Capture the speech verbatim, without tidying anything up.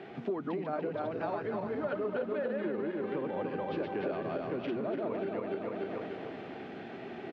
fourteen items on our incredible menu. Come on and check it out, because you're not going to